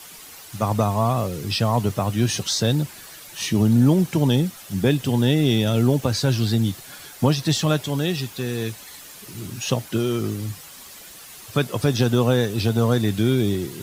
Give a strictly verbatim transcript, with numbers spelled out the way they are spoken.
Barbara, euh, Gérard Depardieu sur scène, sur une longue tournée, une belle tournée et un long passage au Zénith. Moi, j'étais sur la tournée, j'étais une sorte de... En fait, en fait j'adorais, j'adorais les deux et,